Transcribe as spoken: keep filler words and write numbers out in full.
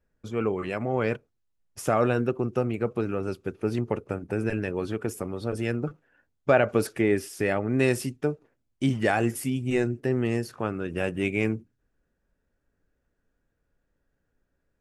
yo lo voy a mover. Estaba hablando con tu amiga, pues los aspectos importantes del negocio que estamos haciendo para pues que sea un éxito y ya el siguiente mes, cuando ya lleguen